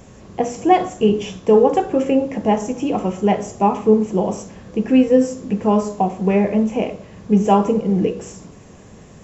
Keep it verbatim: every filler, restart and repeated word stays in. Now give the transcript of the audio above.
As flats age, the waterproofing capacity of a flat's bathroom floors decreases because of wear and tear, resulting in leaks.